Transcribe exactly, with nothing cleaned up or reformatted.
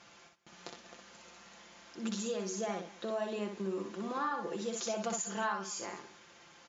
где взять туалетную бумагу если обосрался